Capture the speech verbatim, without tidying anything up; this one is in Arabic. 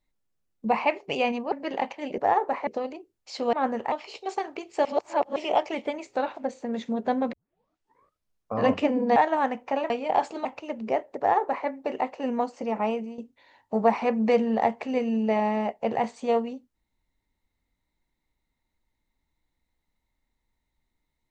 باحب يعني باحب الأكل اللي بقى باحب إيطالي شوية عن الأ ما فيش مثلًا بيتزا أكل تاني الصراحة بس مش مهتمة ب آه. لكن بقى لو هنتكلم أصل أكل بجد بقى باحب الأكل المصري عادي، وباحب الأكل ال الآسيوي.